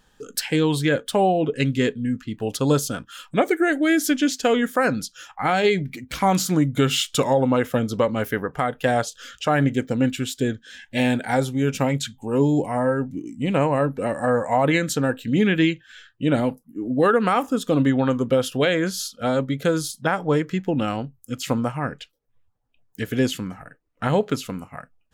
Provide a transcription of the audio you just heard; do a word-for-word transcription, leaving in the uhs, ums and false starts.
tales get told and get new people to listen. Another great way is to just tell your friends. I constantly gush to all of my friends about my favorite podcast, trying to get them interested. And as we are trying to grow our, you know, our, our, our audience and our community, you know, word of mouth is going to be one of the best ways, uh, because that way people know it's from the heart. If it is from the heart. I hope it's from the heart.